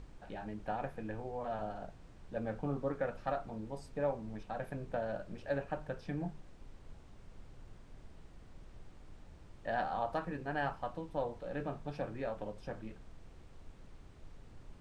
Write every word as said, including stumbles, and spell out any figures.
يعني انت عارف اللي هو لما يكون البرجر اتحرق من النص كده ومش عارف انت مش قادر حتى تشمه. اعتقد ان انا حطيتها تقريبا اتناشر دقيقة او تلتاشر دقيقة.